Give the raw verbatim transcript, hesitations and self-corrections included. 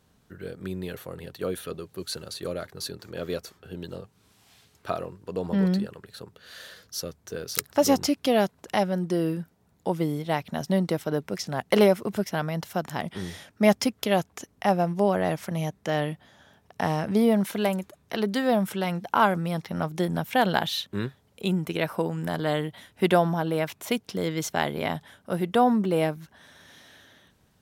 min erfarenhet. Jag är född och uppvuxen här, så jag räknas ju inte, men jag vet hur mina päron, vad de har mm. gått igenom liksom. Så att, så att Fast de... jag tycker att även du och vi räknas. Nu är inte jag född och uppvuxen här. Eller jag är uppvuxen här, men jag är inte född här. Mm. Men jag tycker att även våra erfarenheter, eh, vi är en förlängd, eller du är en förlängd arm egentligen av dina föräldrars mm. integration, eller hur de har levt sitt liv i Sverige och hur de blev